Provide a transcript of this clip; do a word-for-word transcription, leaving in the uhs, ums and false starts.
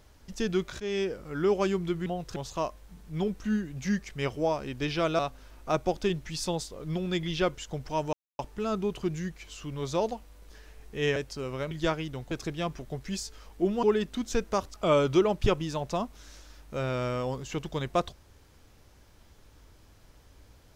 de créer le royaume de Bulan. On sera non plus duc mais roi, et déjà là apporter une puissance non négligeable puisqu'on pourra avoir plein d'autres ducs sous nos ordres et être vraiment Bulgarie, donc c'est très bien pour qu'on puisse au moins contrôler toute cette partie euh, de l'Empire byzantin, euh, surtout qu'on n'est pas trop